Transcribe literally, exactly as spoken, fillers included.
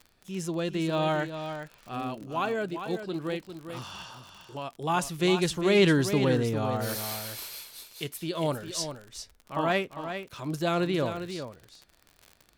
These the way they are. Uh, why are the Oakland Raiders, uh, Las Vegas Raiders the way they are? It's the owners. All right, all right. Comes down to the owners.